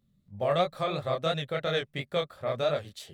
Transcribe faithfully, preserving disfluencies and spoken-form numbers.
ବଡ଼ଖଲ୍ ହ୍ରଦ ନିକଟରେ ପିକକ୍ ହ୍ରଦ ରହିଛି ।